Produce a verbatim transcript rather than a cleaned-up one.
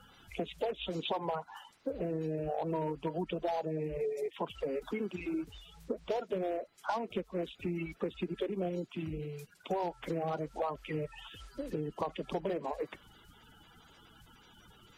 che spesso insomma eh, hanno dovuto dare forfè, quindi perdere anche questi, questi riferimenti può creare qualche, eh, qualche problema.